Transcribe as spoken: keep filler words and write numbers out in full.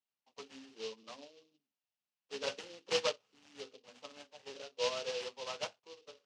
como eu não, eu já tenho emprego aqui, eu estou começando minha carreira agora, eu vou largar tudo para